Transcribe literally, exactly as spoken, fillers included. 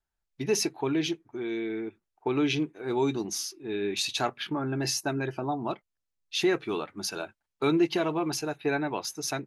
Bir de se- kolajen, e, collagen avoidance, e, işte çarpışma önleme sistemleri falan var. Şey yapıyorlar mesela. Öndeki araba mesela frene bastı. Sen